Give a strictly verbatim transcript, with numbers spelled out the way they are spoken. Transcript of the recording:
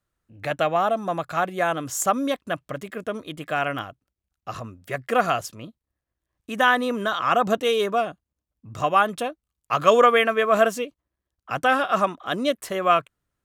गतवारं मम कार्यानं सम्यक् न प्रतिकृतम् इति कारणात् अहं व्यग्रः अस्मि। इदानीं न आरभते एव, भवान् च अगौरवेण व्यवहरसि, अतः अहम् अन्यत् सेवा